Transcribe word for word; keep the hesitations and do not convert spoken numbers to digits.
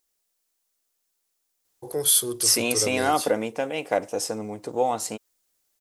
consulto Sim, sim, não, futuramente. pra mim também, cara, tá sendo muito bom, assim.